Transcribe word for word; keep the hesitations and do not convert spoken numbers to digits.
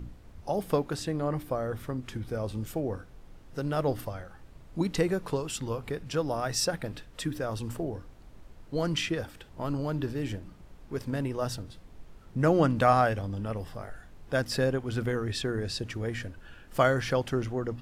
all focusing on a fire from two thousand four, the Nuttall Fire. We take a close look at July second, two thousand four. One shift on one division, with many lessons. No one died on the Nuttall Fire. That said, it was a very serious situation. Fire shelters were deployed.